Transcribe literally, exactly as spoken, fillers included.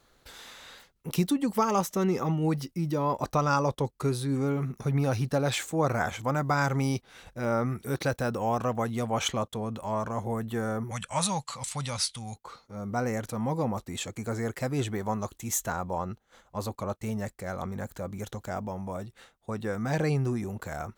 Ki tudjuk választani amúgy így a, a találatok közül, hogy mi a hiteles forrás? Van-e bármi ö, ötleted arra, vagy javaslatod arra, hogy, ö, hogy azok a fogyasztók, ö, beleértve magamat is, akik azért kevésbé vannak tisztában azokkal a tényekkel, aminek te a birtokában vagy, hogy ö, merre induljunk el?